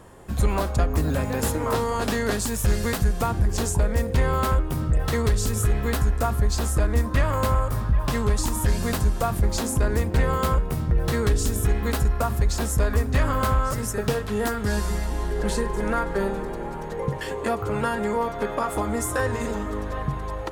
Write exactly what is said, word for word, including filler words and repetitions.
Too much happy like this, man. The way she sing with it, I think she's selling down. The way she sing with it, I think she's selling down. The way she sing with it, I think she's selling down. The way she sing with it, I think she's selling down. She said, baby, I'm ready. Push it in her belly. Your punani wallpaper for me selling.